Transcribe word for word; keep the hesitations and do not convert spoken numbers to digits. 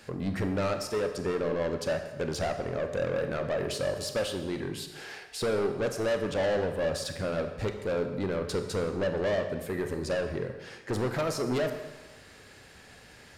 You cannot stay up to date on all the tech that is happening out there right now by yourself, especially leaders. So let's leverage all of us to kind of pick, a, you know, to, to level up and figure things out here. Because we're constantly, we have